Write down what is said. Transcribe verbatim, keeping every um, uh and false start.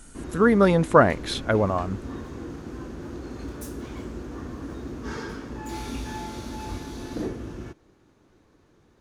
Three million francs, I went on.